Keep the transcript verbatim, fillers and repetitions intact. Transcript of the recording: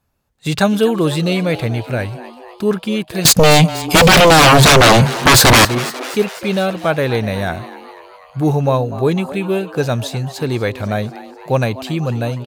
जिथामजौ द'जिनै मायथाइनिफ्राय तुर्की थ्रेसनि एडिर्नेआव जानाय बोसोरारि किर्कपिनार बादायलायनाया बुहुमाव बयनिख्रुइबो गोजामसिन सोलिबाय थानाय गनायथि मोन्नाय